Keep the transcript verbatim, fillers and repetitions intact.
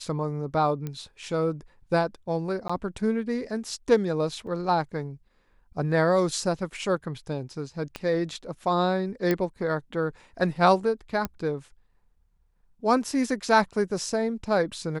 among the Bowdens showed that only opportunity and stimulus were lacking. A narrow set of circumstances had caged a fine, able character and held it captive. One sees exactly the same types in a